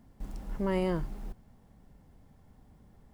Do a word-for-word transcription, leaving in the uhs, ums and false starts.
ทำไมอ่ะ